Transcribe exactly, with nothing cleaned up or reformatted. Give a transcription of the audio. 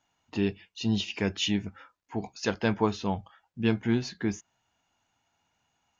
significative pour certains poissons, bien plus que